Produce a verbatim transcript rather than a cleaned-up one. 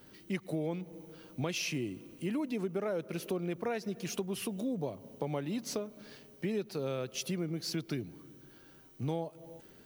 икон, мощей. И люди выбирают престольные праздники, чтобы сугубо помолиться перед э, чтимым их святым. Но